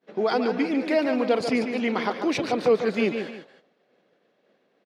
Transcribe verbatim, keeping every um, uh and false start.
هو أنه بإمكان المدرسين اللي ما حقوش ال خمسة وثلاثين